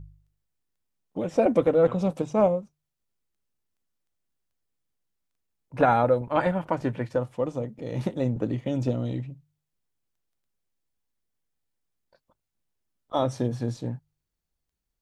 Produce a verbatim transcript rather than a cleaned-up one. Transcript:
Puede ser, para cargar cosas pesadas. Claro, ah, es más fácil flexionar fuerza que la inteligencia, maybe. Ah, sí, sí, sí.